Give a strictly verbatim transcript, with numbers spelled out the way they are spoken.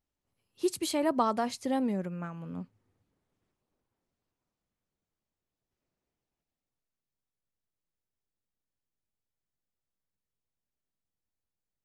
Hiçbir şeyle bağdaştıramıyorum ben bunu.